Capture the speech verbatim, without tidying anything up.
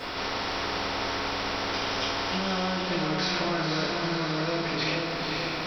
No, I think it's fine.